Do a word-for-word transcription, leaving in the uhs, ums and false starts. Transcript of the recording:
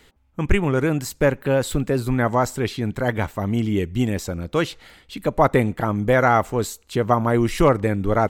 În primul rând, sper că sunteți dumneavoastră și întreaga familie bine sănătoși și că poate în Canberra a fost ceva mai ușor de îndurat